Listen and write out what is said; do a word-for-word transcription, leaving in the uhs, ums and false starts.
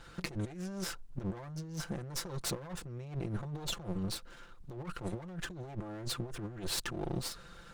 The vases, the bronzes, and the silks are often made in humblest homes, the work of one or two laborers with rudest tools.